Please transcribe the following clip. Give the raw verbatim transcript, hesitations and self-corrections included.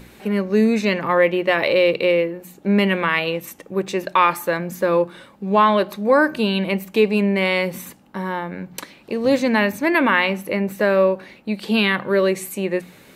an illusion already that it is minimized, which is awesome. So while it's working, it's giving this um, illusion that it's minimized, and so you can't really see this.